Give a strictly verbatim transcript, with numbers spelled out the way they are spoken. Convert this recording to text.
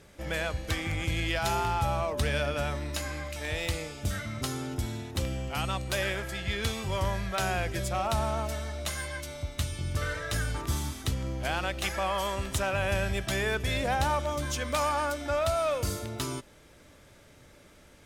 Maybe our rhythm came, and I'll play for you on my guitar. And I keep on telling you, baby, I want you more. No,